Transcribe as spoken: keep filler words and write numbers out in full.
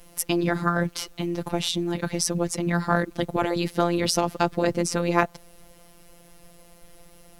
in your heart, and the question like, okay, so what's in your heart? Like, what are you filling yourself up with? And so we have